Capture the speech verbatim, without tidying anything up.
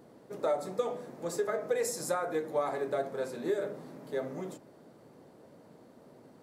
Então, você vai precisar adequar a realidade brasileira, que é muito